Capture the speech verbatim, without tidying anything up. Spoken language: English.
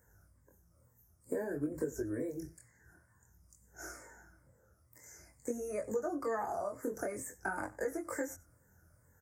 Yeah, we can disagree. The little girl who plays, uh, is it Chris?